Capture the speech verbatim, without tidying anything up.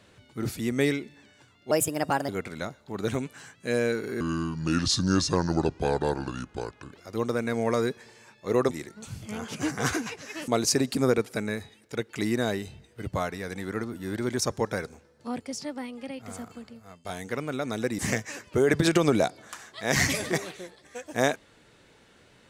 ഒരു female voice ഇങ്ങനെ പാടുന്നത് കേട്ടിട്ടില്ല. കൂടുതലും മെയിൽ സിംഗേഴ്സ് ആണ് ഇവിടെ പാടാറുള്ളത് ഈ പാട്ട്. അതുകൊണ്ട് തന്നെ മോളത് അവരോട് മത്സരിക്കുന്ന തരത്തിൽ തന്നെ ഇത്ര ക്ലീനായി ഇവർ പാടി. അതിന് ഇവരോട് ഇവർ വലിയ സപ്പോർട്ടായിരുന്നു. ഓർക്കസ്ട്ര ഭയങ്കരമായിട്ട് സപ്പോർട്ട് ചെയ്യും. ഭയങ്കരം എന്നല്ല, നല്ല രീതി പേടിപ്പിച്ചിട്ടൊന്നുമില്ല.